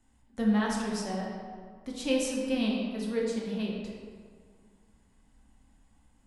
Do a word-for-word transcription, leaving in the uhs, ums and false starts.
The master said, "The chase of gain is rich in hate."